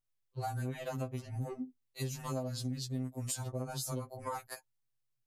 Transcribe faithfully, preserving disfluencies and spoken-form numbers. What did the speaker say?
La nevera de Bellmunt és una de les més ben conservades de la comarca.